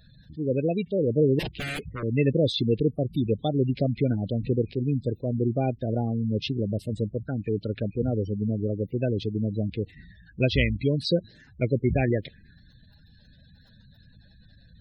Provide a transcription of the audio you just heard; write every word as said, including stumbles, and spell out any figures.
Scusa, per la vittoria poi vedete che eh, nelle prossime tre partite, parlo di campionato anche perché l'Inter quando riparte avrà un ciclo abbastanza importante, oltre al campionato c'è di mezzo la Coppa Italia, c'è di mezzo anche la Champions, la Coppa Italia